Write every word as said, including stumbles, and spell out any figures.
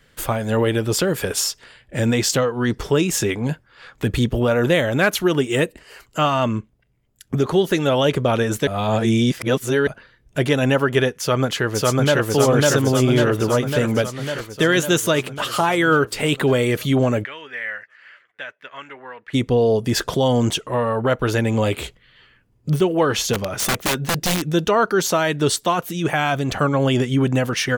find their way to the surface, and they start replacing the people that are there. And that's really it. Um, the cool thing that I like about it is that, uh, again, I never get it, so I'm not sure if it's so I'm not metaphor sure if it's or simile or the right thing, but there is this like higher takeaway if you want to go there, that the underworld people, these clones, are representing like the worst of us, like the, the the darker side, those thoughts that you have internally that you would never share